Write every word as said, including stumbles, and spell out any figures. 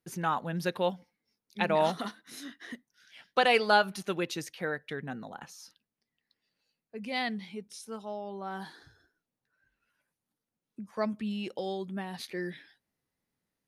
was not whimsical at no. all. But I loved the witch's character nonetheless. Again, it's the whole uh, grumpy old master